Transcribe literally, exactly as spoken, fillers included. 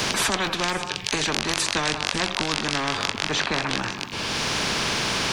fan it doarp is op dit stuit net goed genôch beskerme.